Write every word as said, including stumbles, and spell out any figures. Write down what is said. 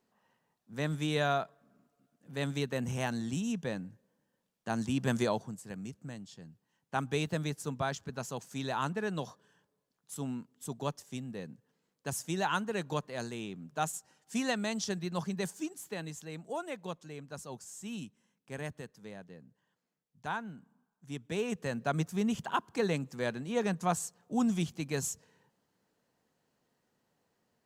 wenn wir, wenn wir den Herrn lieben, dann lieben wir auch unsere Mitmenschen. Dann beten wir zum Beispiel, dass auch viele andere noch zum, zu Gott finden, dass viele andere Gott erleben, dass viele Menschen, die noch in der Finsternis leben, ohne Gott leben, dass auch sie gerettet werden. Dann wir beten, damit wir nicht abgelenkt werden, irgendwas Unwichtiges